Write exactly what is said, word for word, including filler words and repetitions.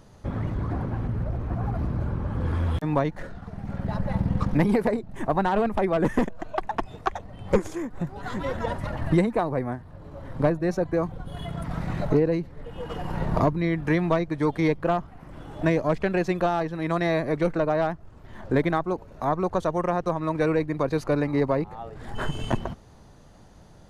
Bike नहीं है भाई, अपन आर वन फाइव वाले यही कहाँ भाई मैं गाइस देख सकते हो, ये रही अपनी ड्रीम बाइक जो कि एक्रा नहीं ऑस्टन रेसिंग का इन्होंने एग्जॉस्ट लगाया है। लेकिन आप लोग आप लोग का सपोर्ट रहा तो हम लोग जरूर एक दिन परचेस कर लेंगे ये बाइक।